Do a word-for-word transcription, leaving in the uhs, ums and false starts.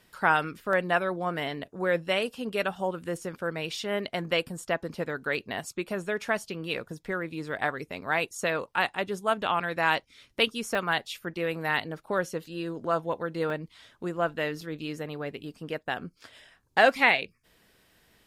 crumb for another woman where they can get a hold of this information and they can step into their greatness because they're trusting you, because peer reviews are everything, right? So I, I just love to honor that. Thank you so much for doing that. And of course, if you love what we're doing, we love those reviews any way that you can get them. Okay.